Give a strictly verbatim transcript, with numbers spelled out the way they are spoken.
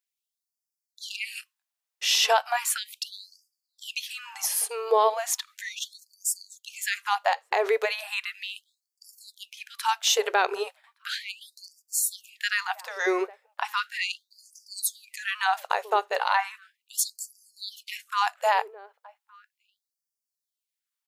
shut myself down. I became the smallest version of myself because I thought that everybody hated me. People talked shit about me behind me. The second that I left the room, I thought that I wasn't good enough. I thought that I wasn't cool enough. I thought that